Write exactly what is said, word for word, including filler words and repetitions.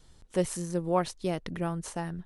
"This is the worst yet," groaned Sam.